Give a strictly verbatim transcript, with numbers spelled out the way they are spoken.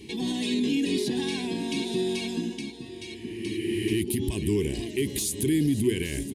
Equipadora Extreme do Heré.